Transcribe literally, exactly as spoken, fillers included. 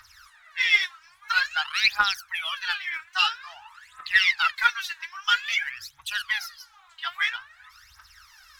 Eh, tras las rejas, privados de la libertad, no. Que acá nos sentimos más libres, muchas veces, que afuera.